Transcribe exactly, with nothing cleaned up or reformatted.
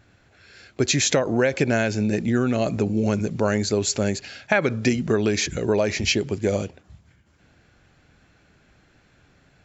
But you start recognizing that you're not the one that brings those things. Have a deep relationship with God.